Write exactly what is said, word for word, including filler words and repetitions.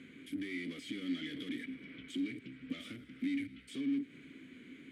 De evasión aleatoria. Sube, baja, mira, solo...